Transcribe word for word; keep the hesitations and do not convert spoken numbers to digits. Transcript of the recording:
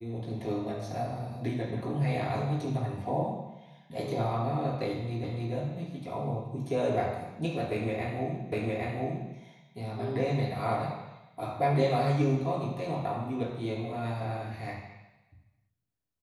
Thường thường mình sẽ đi lịch, mình cũng hay ở mấy trung tâm thành phố để cho nó tiện đi tiện đi đến mấy cái chỗ mà vui chơi và nhất là tiện về ăn uống tiện về ăn uống và ban đêm này nọ đó. Ờ, ban đêm ở Hải Dương có những cái hoạt động du lịch gì không, à, Hà?